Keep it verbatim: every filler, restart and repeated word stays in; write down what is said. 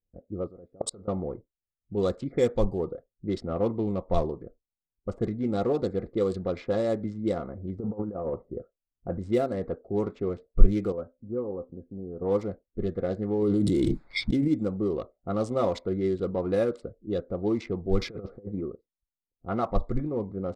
и возвращался домой. Была тихая погода, весь народ был на палубе. Посреди народа вертелась большая обезьяна и забавляла всех. Обезьяна эта корчилась, прыгала, делала смешные рожи, передразнивала людей. И видно было, она знала, что ею забавляются, и оттого еще больше расходилась. Она подпрыгнула к двенадцати